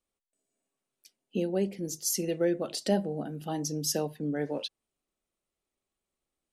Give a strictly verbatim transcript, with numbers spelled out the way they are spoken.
He awakens to see the robot devil and finds himself in robot.